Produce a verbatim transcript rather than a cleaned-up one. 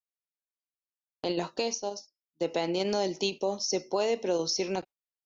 En los quesos, dependiendo del tipo, se puede producir una